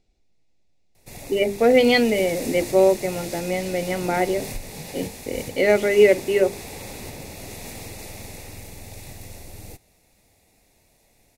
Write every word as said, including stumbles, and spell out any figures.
Y después venían de, de Pokémon también, venían varios. Este, era re divertido.